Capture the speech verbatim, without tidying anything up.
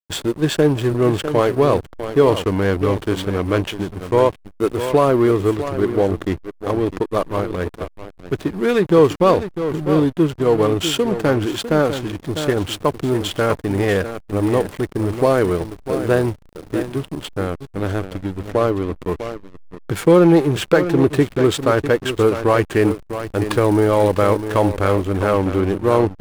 that this engine runs quite well. You also may have noticed, and I've mentioned it before, that the flywheel's a little bit wonky. I will put that right later. But it really goes well. It really does go well, and sometimes it starts, as you can see, I'm stopping and starting here, and I'm not flicking the flywheel, but then it doesn't start, and I have to give the flywheel a push. Before any Inspector Meticulous type experts write in and tell me all about compounds and how I'm doing it wrong,